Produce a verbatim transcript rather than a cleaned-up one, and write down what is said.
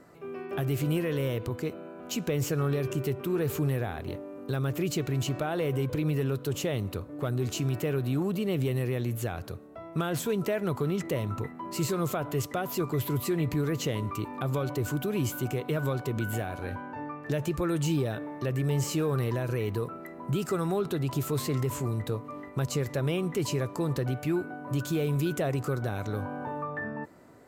A definire le epoche ci pensano le architetture funerarie. La matrice principale è dei primi dell'Ottocento, quando il cimitero di Udine viene realizzato, ma al suo interno con il tempo si sono fatte spazio costruzioni più recenti, a volte futuristiche e a volte bizzarre. La tipologia, la dimensione e l'arredo dicono molto di chi fosse il defunto, ma certamente ci racconta di più di chi è in vita a ricordarlo.